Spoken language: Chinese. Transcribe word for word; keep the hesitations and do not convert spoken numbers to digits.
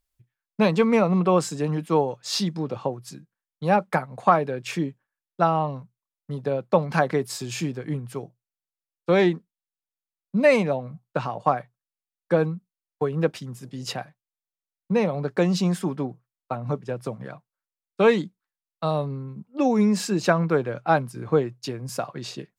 那你就没有那么多时间去做细部的后置，你要赶快的去让你的动态可以持续的运作。所以内容的好坏跟混音的品质比起来，内容的更新速度反而会比较重要。所以嗯，录音室相对的案子会减少一些。